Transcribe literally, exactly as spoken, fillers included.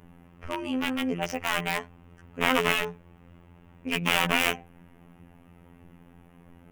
พรุ่งนี้มึงหยุดราชการนะคุณแม่บอกยังหยุดยาวด้วย